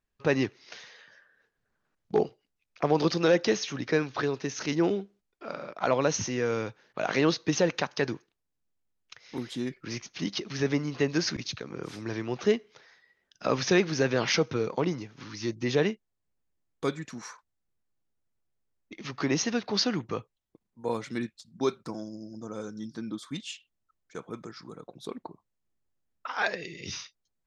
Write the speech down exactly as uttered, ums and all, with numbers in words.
Panier. Bon, avant de retourner à la caisse, je voulais quand même vous présenter ce rayon. Euh, alors là, c'est euh, voilà, rayon spécial carte cadeau. Ok. Je vous explique. Vous avez une Nintendo Switch, comme euh, vous me l'avez montré. Euh, vous savez que vous avez un shop euh, en ligne. Vous y êtes déjà allé? Pas du tout. Et vous connaissez votre console ou pas? Bah, je mets les petites boîtes dans, dans la Nintendo Switch, puis après, bah, je joue à la console, quoi. Ah, et-